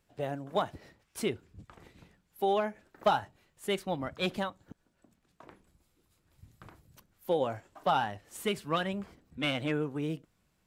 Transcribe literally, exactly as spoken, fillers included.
And one, two, four, five, six. One more. Eight count. Four, five, six. Running. Man, here we